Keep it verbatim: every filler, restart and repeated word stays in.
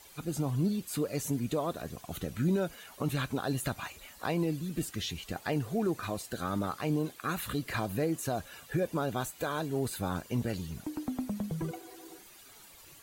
gab es noch nie zu essen wie dort, also auf der Bühne, und wir hatten alles dabei. Eine Liebesgeschichte, ein Holocaust-Drama, einen Afrika-Wälzer. Hört mal, was da los war in Berlin.